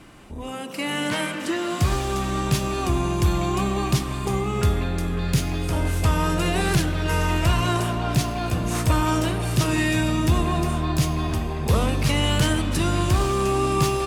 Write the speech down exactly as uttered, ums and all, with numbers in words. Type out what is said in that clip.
What can I do?